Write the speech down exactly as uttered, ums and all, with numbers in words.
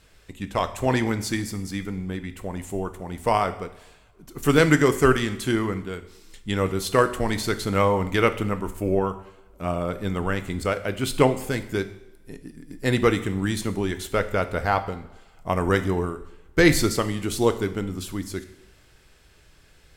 I think you talk twenty win seasons, even maybe twenty-four, twenty-five, but for them to go thirty and two and to, you know, to start twenty-six and oh and get up to number four uh, in the rankings, I, I just don't think that anybody can reasonably expect that to happen on a regular basis. I mean, you just look, they've been to the Sweet Sixteen.